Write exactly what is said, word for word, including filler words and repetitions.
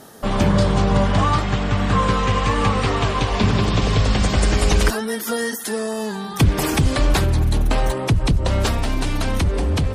Coming for the throne.